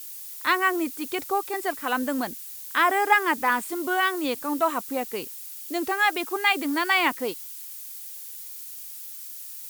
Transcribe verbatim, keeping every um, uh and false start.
आं आंनि टिकेटखौ केन्सेल खालामदोंमोन आरो रांआ दासिमबो आंनि एकाउन्टाव हाबफैयाखै। नोंथाङा बेखौ नायदों ना नायाखै?